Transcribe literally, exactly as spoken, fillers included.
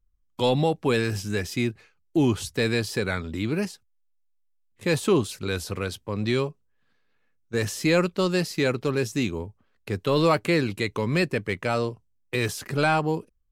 ¿Cómo puedes decir, ustedes serán libres? Jesús les respondió, de cierto, de cierto les digo, que todo aquel que comete pecado, esclavo